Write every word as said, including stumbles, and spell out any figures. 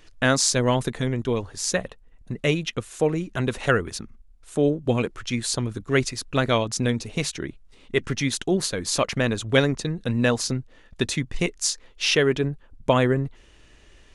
As Sir Arthur Conan Doyle has said, an age of folly and of heroism, for while it produced some of the greatest blackguards known to history, it produced also such men as Wellington and Nelson, the two Pitts, Sheridan, Byron,